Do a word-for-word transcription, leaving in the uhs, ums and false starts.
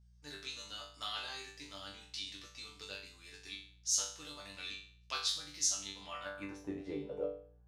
നിരപ്പിൽ നിന്ന് നാലായിരത്തി നാനൂറ്റി ഇരുപത്തി ഒൻപത് അടി ഉയരത്തിൽ സത്പുര വനങ്ങളിൽ പച്മടിക്ക് സമീപമാണ് ഇത് സ്ഥിതി ചെയ്യുന്നത്.